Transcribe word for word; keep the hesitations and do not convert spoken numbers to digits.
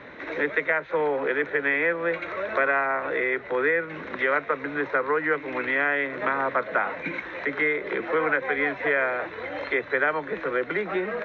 en este caso el F N R, para eh, poder llevar también desarrollo a comunidades más apartadas. Así que fue una experiencia que esperamos que se replique.